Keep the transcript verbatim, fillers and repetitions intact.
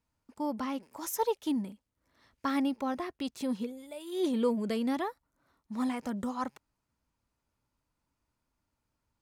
को बाइक कसरी किन्ने? पानी पर्दा पिठ्युँ हिल्लैहिलो हुँदैन र? मलाई त डर